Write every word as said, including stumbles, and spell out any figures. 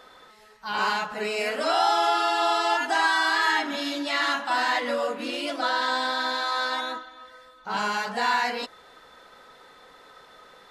А природа меня полюбила, одарила.